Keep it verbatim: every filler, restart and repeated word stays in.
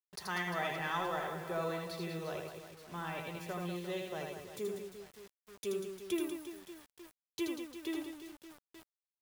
time right now where I would go into like my intro music, like do do do do do